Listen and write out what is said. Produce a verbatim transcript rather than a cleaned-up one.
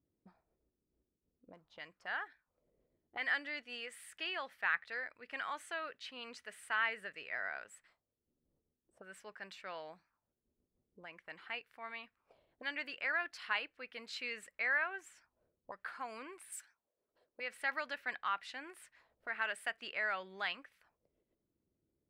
magenta. And under the scale factor, we can also change the size of the arrows. So this will control length and height for me. And under the arrow type, we can choose arrows or cones. We have several different options for how to set the arrow length.